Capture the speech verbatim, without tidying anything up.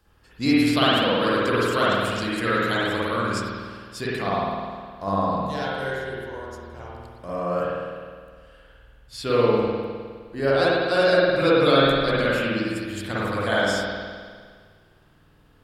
The Age of Seinfeld, right? Like there was Friends, which is a very kind of like earnest sitcom. Um, yeah, very straightforward sitcom. Uh, so, yeah, I, I, but, but I, I bet you it just kind of like has